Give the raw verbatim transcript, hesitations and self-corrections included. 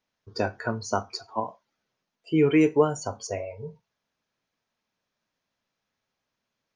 จากคำศัพท์เฉพาะที่เรียกว่าศัพท์แสง